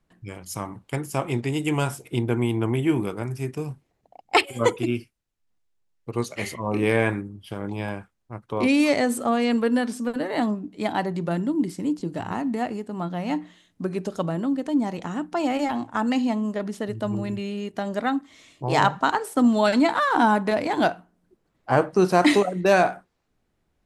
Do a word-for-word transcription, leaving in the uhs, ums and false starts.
Ya, sama. Kan sa- intinya cuma Indomie-Indomie juga kan di situ. Lagi terus es oyen misalnya atau Iya, es oyen bener. Sebenarnya yang yang ada di Bandung di sini juga ada gitu. Makanya begitu ke Bandung kita nyari apa ya yang aneh yang nggak bisa ditemuin hmm, di Tangerang. Ya oh, apaan semuanya ada ya nggak? itu satu ada